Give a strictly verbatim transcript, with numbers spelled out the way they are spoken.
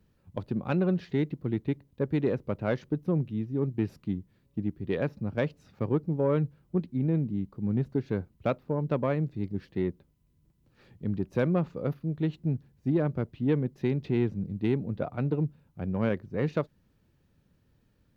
Auf dem anderen steht die Politik der P D S-Parteispitze um Gysi und Bisky, die die P D S nach rechts verrücken wollen und ihnen die kommunistische Plattform dabei im Wege steht. Im Dezember veröffentlichten sie ein Papier mit zehn Thesen, in dem unter anderem ein neuer Gesellschafts